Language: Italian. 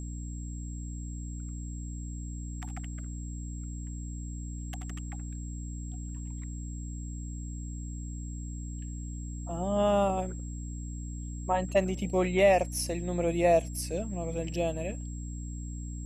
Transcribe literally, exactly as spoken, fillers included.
Ah, ma intendi tipo gli hertz, il numero di hertz? Una cosa del genere?